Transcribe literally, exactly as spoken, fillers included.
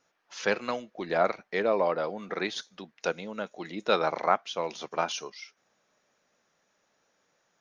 Fer-ne un collar era alhora un risc d'obtenir una collita de raps als braços.